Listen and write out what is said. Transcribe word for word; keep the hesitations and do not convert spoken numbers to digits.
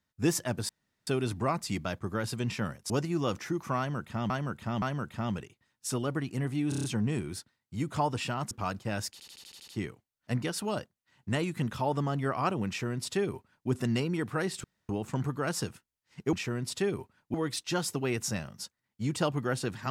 This episode is brought to you by Progressive Insurance. Whether you love true crime or com- or com- or comedy, celebrity interviews or news, you call the shots. Podcast Q. And guess what? Now you can call them on your auto insurance too with the Name Your Price tool from Progressive. Insurance too. It works just the way it sounds. You tell Progressive how